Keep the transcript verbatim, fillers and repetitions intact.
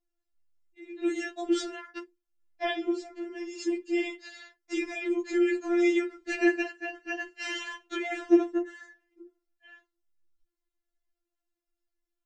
Incluye cosa. Hay cosas que me dicen que tiene algo que ver con ello.